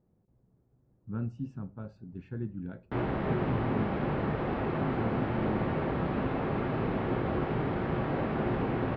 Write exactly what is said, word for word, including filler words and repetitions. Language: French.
vingt-six impasse des Chalets du Lac,